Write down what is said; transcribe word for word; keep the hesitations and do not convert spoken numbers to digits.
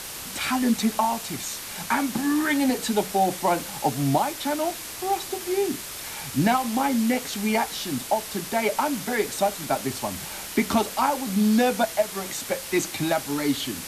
talented artists and bringing it to the forefront of my channel for us to view. Now, my next reactions of today, I'm very excited about this one because I would never ever expect this collaboration.